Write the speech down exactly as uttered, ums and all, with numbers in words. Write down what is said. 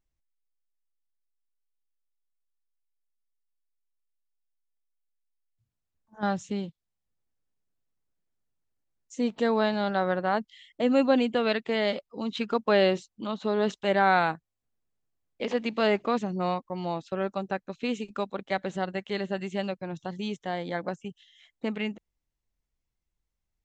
Ah, sí. Sí, qué bueno, la verdad. Es muy bonito ver que un chico pues no solo espera ese tipo de cosas, ¿no? Como solo el contacto físico, porque a pesar de que le estás diciendo que no estás lista y algo así, siempre